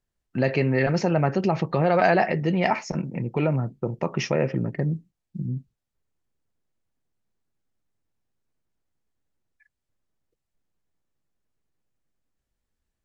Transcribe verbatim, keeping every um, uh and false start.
لكن مثلا لما تطلع في القاهره بقى لا الدنيا احسن، يعني كل ما هترتقي شويه في المكان. م-